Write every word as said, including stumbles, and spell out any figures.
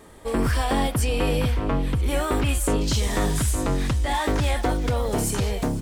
Уходи, люби сейчас, так не попросит.